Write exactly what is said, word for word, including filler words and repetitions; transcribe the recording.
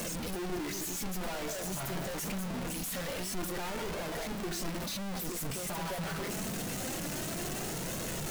Symbolized existing technology, so it was guided by two percent changes in software.